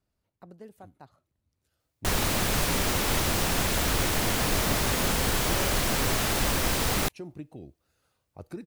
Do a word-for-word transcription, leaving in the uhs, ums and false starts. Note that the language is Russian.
Абдель-Фаттах. В чем прикол? Открыть